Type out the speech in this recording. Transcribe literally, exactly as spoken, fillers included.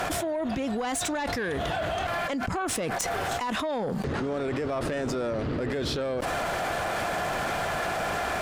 for Big West record and perfect at home. We wanted to give our fans a, a good show.